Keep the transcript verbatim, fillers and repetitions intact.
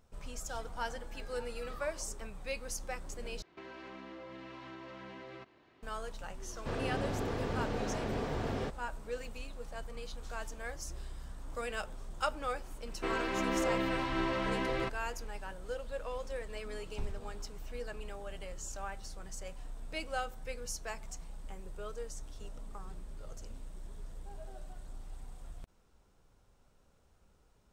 Peace to all the positive people in the universe, and big respect to the nation. Knowledge, like so many others, through hip-hop music. Hip-hop really be without the Nation of Gods and Earths. Growing up up north in Toronto, Truth Cypher, linked with the Gods when I got a little bit older, and they really gave me the one, two, three, let me know what it is. So I just want to say big love, big respect, and the builders keep on building.